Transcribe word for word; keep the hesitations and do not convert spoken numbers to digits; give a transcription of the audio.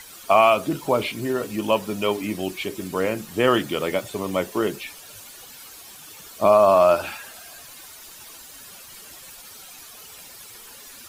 Uh, good question here. You love the No Evil chicken brand. Very good. I got some in my fridge. Uh,